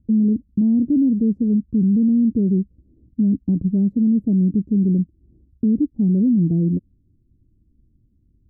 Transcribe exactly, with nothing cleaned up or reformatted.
നിങ്ങളിൽ മാർഗനിർദ്ദേശവും പിന്തുണയും തേടി ഞാൻ അഭിഭാഷകനെ സമീപിച്ചെങ്കിലും ഒരു ഫലവും ഉണ്ടായില്ല.